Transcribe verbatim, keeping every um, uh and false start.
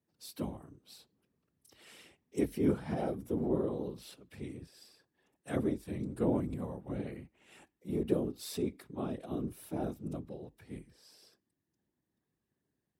storms. If you have the world's peace, everything going your way, you don't seek my unfathomable peace.